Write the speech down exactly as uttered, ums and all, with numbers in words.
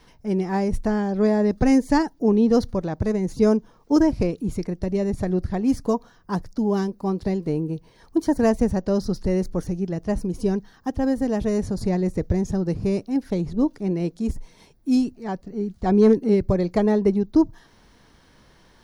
En, a esta rueda de prensa, Unidos por la Prevención, U D G y Secretaría de Salud Jalisco actúan contra el dengue. Muchas gracias a todos ustedes por seguir la transmisión a través de las redes sociales de Prensa U D G en Facebook, en X y, a, y también eh, por el canal de YouTube.